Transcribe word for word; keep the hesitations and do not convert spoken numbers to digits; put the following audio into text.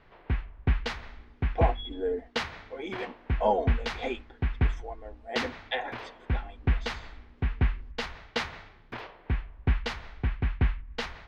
popular, or even own a cape to perform a random act of kindness.